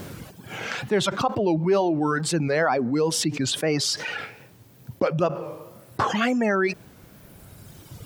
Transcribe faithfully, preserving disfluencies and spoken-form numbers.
There's a couple of will words in there. I will seek his face. But the primary